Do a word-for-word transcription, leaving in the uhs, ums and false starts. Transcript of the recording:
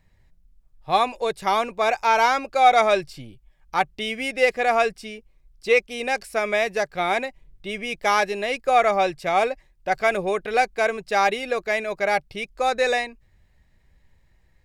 हम ओछाओन पर आराम कऽ रहल छी आ टीवी देख रहल छी। चेक इनक समय जखन टीवी काज नहि कऽ रहल छल तखन होटलक कर्मचारी लोकनि ओकरा ठीक कऽ देलनि।